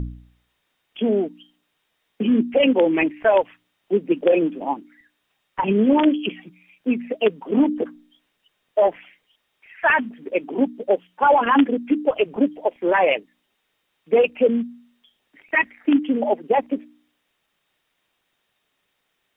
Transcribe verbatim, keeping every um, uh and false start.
to entangle myself with the goings on. I knew it's, it's a group of thugs, a group of power-hungry people, a group of liars. They can start thinking of justice